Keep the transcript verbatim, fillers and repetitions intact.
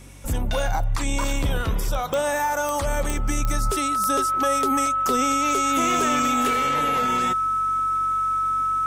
Where I been, but I don't worry because Jesus made me clean.